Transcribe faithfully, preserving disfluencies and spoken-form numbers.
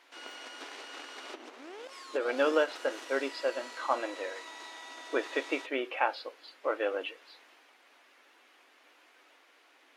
There were no less than thirty-seven commanderies, with fifty-three castles or villages.